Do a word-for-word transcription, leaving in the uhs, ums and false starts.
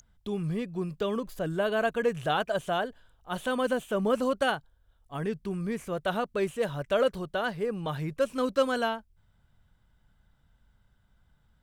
तुम्ही गुंतवणूक सल्लागाराकडे जात असाल असा माझा समज होता आणि तुम्ही स्वतः पैसे हाताळत होता हे माहीतच नव्हतं मला.